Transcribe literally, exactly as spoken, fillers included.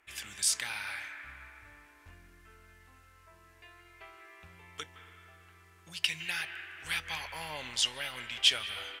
through the sky. But we cannot wrap our arms around each other.